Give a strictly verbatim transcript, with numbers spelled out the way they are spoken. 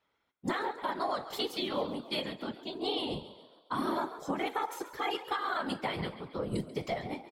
なんかの記事を見てるときに、ああ、これが使いか、みたいなことを言ってたよね。